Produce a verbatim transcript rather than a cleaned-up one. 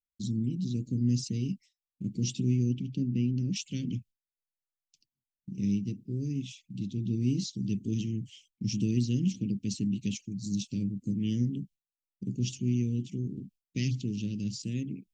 Estados Unidos, eu comecei a construir outro também na Austrália. E aí, depois de tudo isso, depois de uns dois anos, quando eu percebi que as coisas estavam caminhando, eu construí outro perto já da série,